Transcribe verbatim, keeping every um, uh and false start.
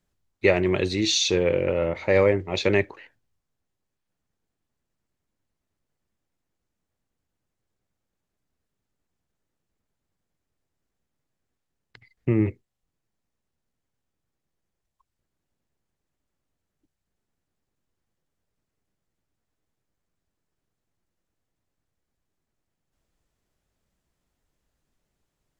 يعني ما اذيش آه، حيوان عشان اكل. مم.